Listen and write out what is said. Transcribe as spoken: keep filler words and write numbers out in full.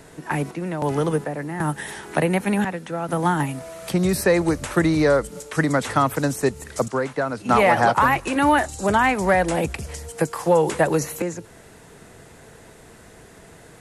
I do know a little bit better now, but I never knew how to draw the line. Can you say with pretty uh, pretty much confidence that a breakdown is not yeah, what happened? I, you know what? When I read, like, the quote that was physical,